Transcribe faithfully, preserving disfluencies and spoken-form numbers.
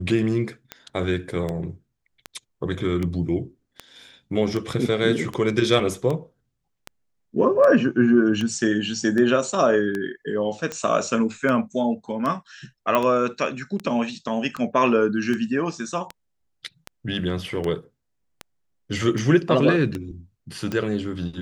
gaming avec, euh, avec le, le boulot. Mon jeu préféré, tu Ok. le connais déjà, n'est-ce pas? Ouais, ouais, je, je, je sais, je sais déjà ça. Et, et en fait, ça, ça nous fait un point en commun. Alors, euh, t'as- du coup, tu as envie, t'as envie qu'on parle de jeux vidéo, c'est ça? Oui, bien sûr, ouais. Je, veux- je voulais te Alors, euh, parler de, de ce dernier jeu vidéo